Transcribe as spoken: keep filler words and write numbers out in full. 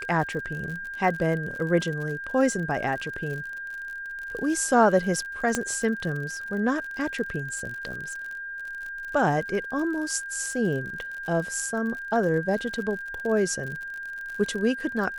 atropine, had been originally poisoned by atropine, but we saw that his present symptoms were not atropine symptoms, but it almost seemed of some other vegetable poison which we could not